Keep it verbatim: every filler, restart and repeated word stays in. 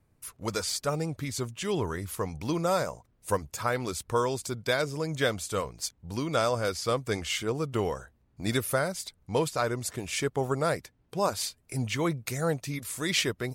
with a stunning piece of jewelry from Blue Nile. From timeless pearls to dazzling gemstones, Blue Nile has something she'll adore. Need it fast? Most items can ship overnight. Plus, enjoy guaranteed free shipping